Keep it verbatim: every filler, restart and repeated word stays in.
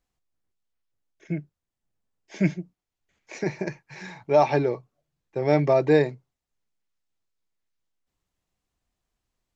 لا حلو. تمام بعدين.